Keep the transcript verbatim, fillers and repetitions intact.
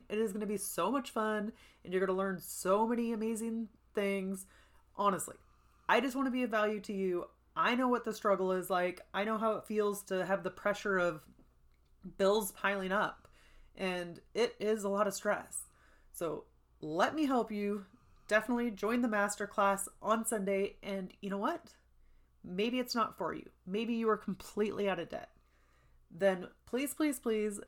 It is going to be so much fun, and you're going to learn so many amazing things. Honestly, I just want to be of value to you. I know what the struggle is like. I know how it feels to have the pressure of bills piling up, and it is a lot of stress. So let me help you. Definitely join the masterclass on Sunday. And you know what? Maybe it's not for you. Maybe you are completely out of debt. Then please, please, please